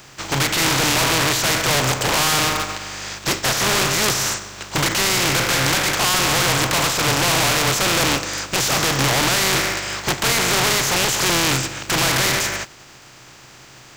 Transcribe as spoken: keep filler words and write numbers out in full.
who became the model reciter of the Quran, the affluent youth who became the pragmatic envoy of the Prophet sallallahu alaihi wasallam, Mus'ab ibn Umair, who paved the way for Muslims to migrate